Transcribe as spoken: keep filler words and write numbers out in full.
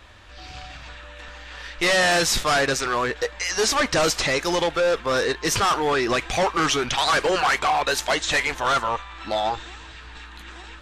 Yeah, this fight doesn't really... It, it, this fight does take a little bit, but it, it's not really, like, partners in time. Oh my god, this fight's taking forever long.